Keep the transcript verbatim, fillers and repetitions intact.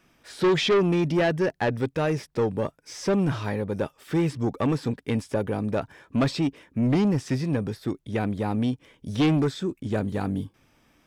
Social ꯃꯤꯗꯤꯌꯥꯗ advertise ꯇꯧꯕ, ꯁꯝꯅ ꯍꯥꯏꯔꯕꯗ ꯐꯦꯁꯕꯨꯛ ꯑꯃꯁꯨꯡ ꯏꯟꯁꯇꯥꯒ꯭ꯔꯥꯝꯗ ꯃꯁꯤ ꯃꯤꯅ ꯁꯤꯖꯤꯟꯅꯕꯁꯨ ꯌꯥꯝ ꯌꯥꯝꯃꯤ, ꯌꯦꯡꯕꯁꯨ ꯌꯥꯝ ꯌꯥꯝꯃꯤ꯫